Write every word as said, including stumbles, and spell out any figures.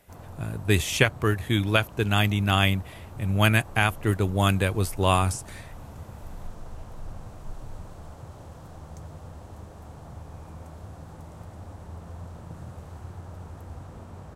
uh, the shepherd who left the ninety-nine and went after the one that was lost.